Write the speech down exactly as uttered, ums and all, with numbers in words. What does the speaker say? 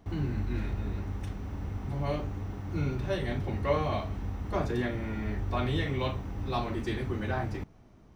อืมอืมอืมเพราะอืมถ้าอย่างนั้นผมก็ก็อาจจะยังตอนนี้ยังลดลาโมดิจินให้คุณไม่ได้จริง